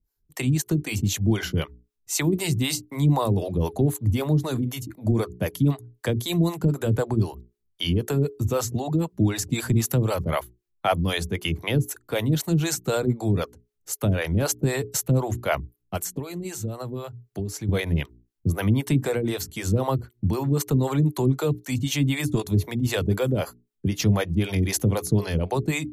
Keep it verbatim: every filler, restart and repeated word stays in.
триста тысяч больше. Сегодня здесь немало уголков, где можно видеть город таким, каким он когда-то был. И это заслуга польских реставраторов. Одно из таких мест, конечно же, старый город. Старое место Старówka, отстроенный заново после войны. Знаменитый Королевский замок был восстановлен только в тысяча девятьсот восьмидесятых годах, причем отдельные реставрационные работы